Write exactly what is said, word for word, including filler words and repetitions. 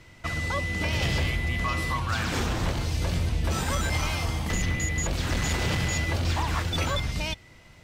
Okay. Safety bus program. Okay. Okay.